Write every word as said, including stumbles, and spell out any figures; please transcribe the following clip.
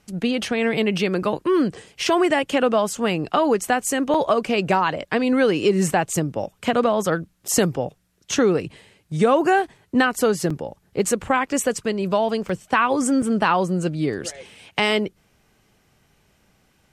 be a trainer in a gym and go, mm, show me that kettlebell swing. Oh, it's that simple? Okay, got it. I mean, really, it is that simple. Kettlebells are simple, truly. Yoga, not so simple. It's a practice that's been evolving for thousands and thousands of years. Right. And